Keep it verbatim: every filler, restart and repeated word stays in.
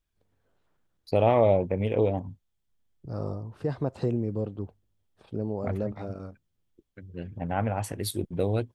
بصراحة جميل قوي يعني. اه، وفي احمد حلمي برضو، افلامه اغلبها. يعني عامل عسل اسود دوت.